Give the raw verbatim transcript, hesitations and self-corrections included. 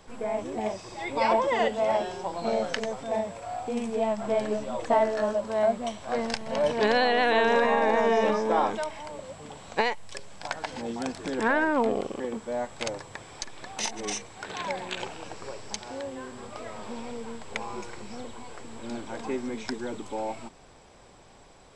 Ow. And then Octavia, make sure you grab the ball.